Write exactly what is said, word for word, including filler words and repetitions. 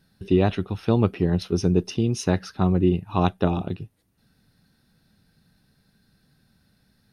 Her theatrical film appearance was in the teen sex comedy "Hot Dog".